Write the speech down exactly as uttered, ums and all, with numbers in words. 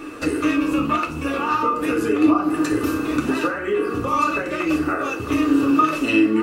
It's right here. And